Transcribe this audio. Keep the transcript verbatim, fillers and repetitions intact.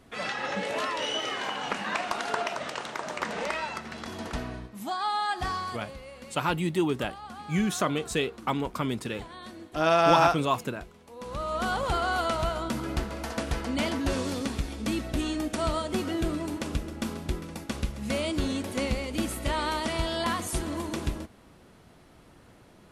Right. So how do you deal with that? You summit, say, I'm not coming today. Uh, what happens after that?